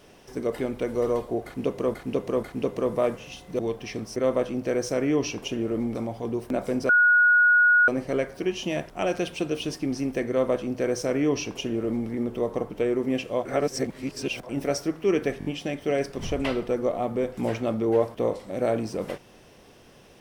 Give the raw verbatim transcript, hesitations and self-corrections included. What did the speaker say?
dwa tysiące piątego roku dopro, dopro, doprowadzić do tysiąc interesariuszy, czyli samochodów napędzanych elektrycznie, ale też przede wszystkim zintegrować interesariuszy, czyli mówimy tu akurat tutaj również o infrastruktury technicznej, która jest potrzebna do tego, aby można było to realizować.